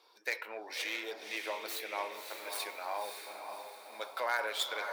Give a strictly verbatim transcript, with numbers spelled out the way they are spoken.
de tecnologia de nível nacional e internacional, uma clara estratégia